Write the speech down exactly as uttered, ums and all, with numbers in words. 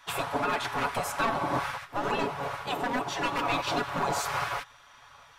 dificuldade com a questão, pule e volte novamente depois.